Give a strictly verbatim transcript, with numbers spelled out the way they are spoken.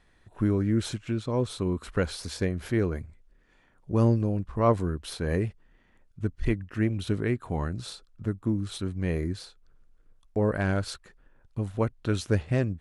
Colloquial usages also express the same feeling. Well-known proverbs say, "The pig dreams of acorns, the goose of maize," or ask, "Of what does the hen